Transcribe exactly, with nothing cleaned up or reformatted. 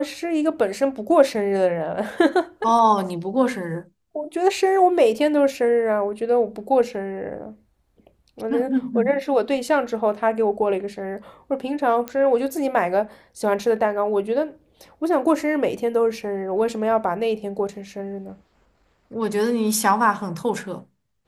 是一个本身不过生日的人。哦，你不过生日。我觉得生日我每天都是生日啊，我觉得我不过生日。我认我认识我对象之后，他给我过了一个生日。我说平常生日我就自己买个喜欢吃的蛋糕。我觉得我想过生日，每一天都是生日，我为什么要把那一天过成生日呢？我觉得你想法很透彻。